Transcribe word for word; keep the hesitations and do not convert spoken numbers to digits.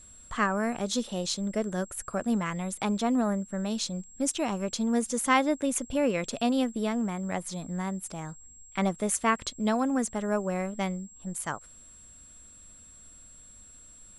Power, education, good looks, courtly manners, and general information, Mister Egerton was decidedly superior to any of the young men resident in Lansdale, and of this fact no one was better aware than himself.